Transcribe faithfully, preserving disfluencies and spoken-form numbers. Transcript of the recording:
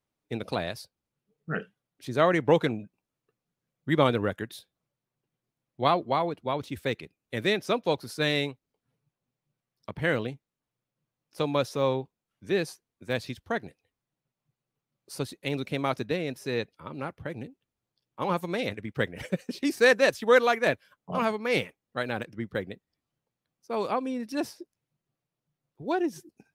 in the class. Right. She's already broken rebounding records. Why, why would, why would she fake it? And then some folks are saying, apparently, so much so this, that she's pregnant. So she, Angel came out today and said, I'm not pregnant. I don't have a man to be pregnant. She said that. She worded it like that. I don't have a man right now to be pregnant. So, I mean, it just, what is,